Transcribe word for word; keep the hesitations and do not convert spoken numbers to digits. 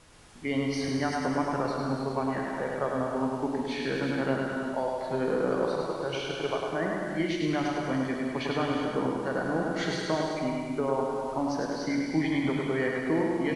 Więc miasto ma teraz umocowanie prawne, aby kupić ten teren od osoby też prywatnej. Jeśli miasto będzie w posiadaniu tego terenu, przystąpi do koncepcji, później do projektu.